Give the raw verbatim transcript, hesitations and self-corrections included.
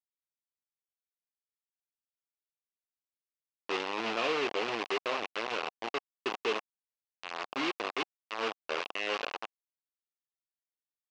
Thì nói cũng chỉ có một cái là không có chung chung, biết là biết thôi, rồi nghe rồi.